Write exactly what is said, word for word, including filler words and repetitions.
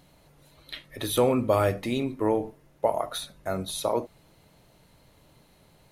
It is owned by Team Pro Parks and South